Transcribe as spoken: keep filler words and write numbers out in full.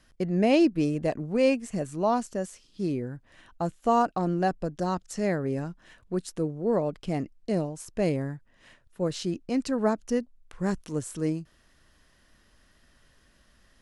It may be that Wiggs has lost us here a thought on Lepidoptera which the world can ill spare, for she interrupted breathlessly,